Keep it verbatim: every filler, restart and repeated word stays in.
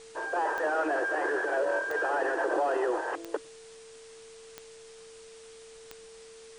Back down, and a tanker's going to hit the hydrant to supply you.